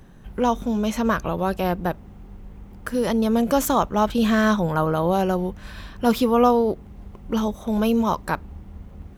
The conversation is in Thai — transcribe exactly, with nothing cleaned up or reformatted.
เราคงไม่สมัครแล้วว่าแกแบบคืออันนี้มันก็สอบรอบที่ห้าของเราแล้วว่าเราเราคิดว่าเราเราคงไม่เหมาะกับ